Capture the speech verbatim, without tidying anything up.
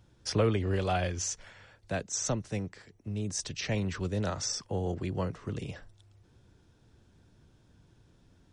slowly realize that something needs to change within us, or we won't really